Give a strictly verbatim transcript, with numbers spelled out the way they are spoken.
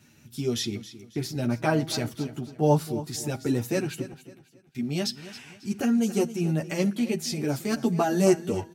οικείωση και στην ανακάλυψη αυτού του πόθου, στην απελευθέρωση του επιθυμίας, ήταν για την Έμκε, για τη συγγραφέα, το μπαλέτο.